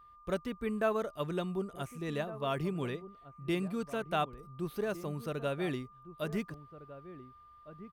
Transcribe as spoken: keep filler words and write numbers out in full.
प्रतिपिंडावर अवलंबून असलेल्या वाढीमुळे डेंग्यूचा ताप दुसऱ्या संसर्गावेळी अधिक